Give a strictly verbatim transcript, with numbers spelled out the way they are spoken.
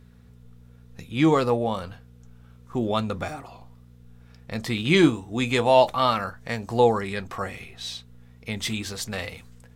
that you are the one who won the battle. And to you we give all honor and glory and praise. In Jesus' name.